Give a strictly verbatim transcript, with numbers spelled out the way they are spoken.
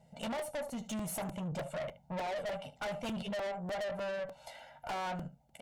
am I supposed to do something different, right? Like, I think, you know, whatever, um,